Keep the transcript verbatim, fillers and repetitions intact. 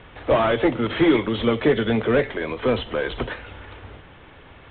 Oh, I think the field was located incorrectly in the first place, but